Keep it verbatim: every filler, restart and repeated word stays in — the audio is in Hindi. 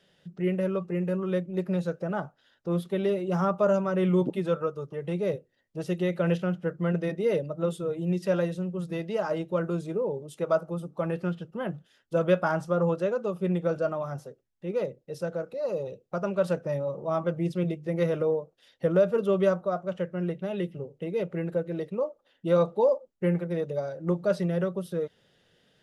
प्रिंट हेलो प्रिंट हेलो लिख नहीं सकते ना, तो उसके लिए यहाँ पर हमारी लूप की जरूरत होती है। ठीक है, जैसे कि कंडीशनल स्टेटमेंट दे दिए, मतलब इनिशियलाइजेशन कुछ दे दिया आई इक्वल टू जीरो, उसके बाद कुछ कंडीशनल स्टेटमेंट, जब ये पांच बार हो जाएगा तो फिर निकल जाना वहां से। ठीक है, ऐसा करके खत्म कर सकते हैं। वहां पे बीच में लिख देंगे हेलो हेलो, या फिर जो भी आपको आपका स्टेटमेंट लिखना है लिख लो। ठीक है, प्रिंट करके लिख लो, ये आपको प्रिंट करके दे देगा। लूप का सिनेरियो कुछ